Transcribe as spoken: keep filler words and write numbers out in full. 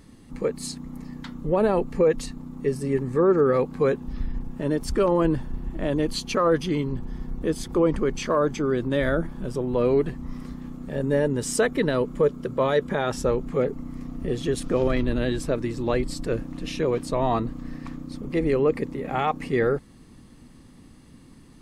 puts. One output is the inverter output, and it's going and it's charging, it's going to a charger in there as a load. And then the second output, the bypass output, is just going, and I just have these lights to, to show it's on. So I'll give you a look at the app here.